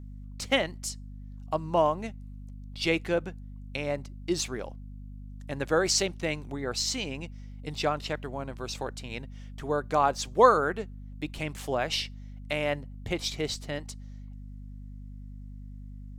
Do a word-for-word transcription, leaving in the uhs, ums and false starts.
tent among Jacob and Israel. And the very same thing we are seeing in John chapter one and verse fourteen, to where God's word became flesh and pitched his tent